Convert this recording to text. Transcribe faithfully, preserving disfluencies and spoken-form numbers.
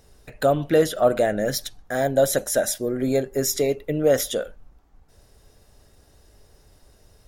accomplished organist, and a successful real estate investor.